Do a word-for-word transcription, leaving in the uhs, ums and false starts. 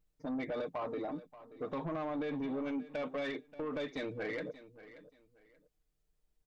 বিকালে পা দিলাম, তো তখন আমাদের জীবনটা প্রায় পুরোটাই চেঞ্জ হয়ে গেল।